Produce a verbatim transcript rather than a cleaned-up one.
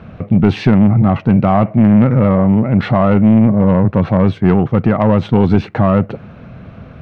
ein bisschen nach den Daten äh, entscheiden. Äh, das heißt, wie hoch wird die Arbeitslosigkeit?